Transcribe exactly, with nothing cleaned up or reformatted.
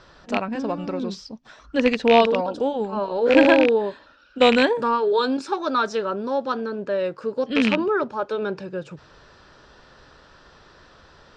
자랑 해서 만들어줬어. 근데 되게 좋아하더라고. 오. 너는? 나 원석은 아직 안 넣어봤는데 그것도 음. 선물로 받으면 되게 좋